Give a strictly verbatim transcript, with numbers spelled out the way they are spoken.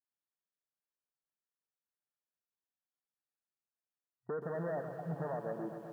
ثمانية